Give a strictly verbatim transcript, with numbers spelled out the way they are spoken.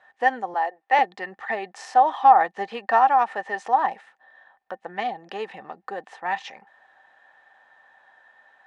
Then the lad begged and prayed so hard that he got off with his life, but the man gave him a good thrashing.